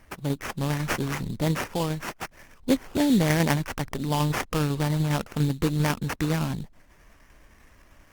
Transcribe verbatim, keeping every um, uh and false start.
lakes, morasses, and dense forests, with here and there an unexpected long spur running out from the big mountains beyond.